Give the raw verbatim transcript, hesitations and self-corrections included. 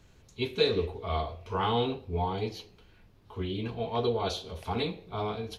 If they look uh, brown, white, green or otherwise uh, funny, uh, it's